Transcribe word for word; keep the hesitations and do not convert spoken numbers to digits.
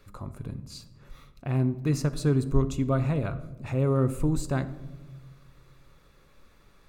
of confidence. And this episode is brought to you by Heya. Heya are a full stack